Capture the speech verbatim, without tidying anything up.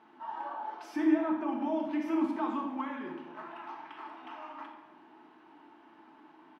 Se ele era tão bom, por que você não se casou com ele?